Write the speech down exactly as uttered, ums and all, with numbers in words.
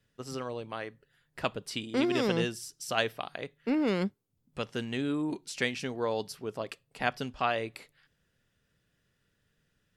this isn't really my cup of tea, mm-hmm. even if it is sci-fi. Mm-hmm. But the new Strange New Worlds with like Captain Pike,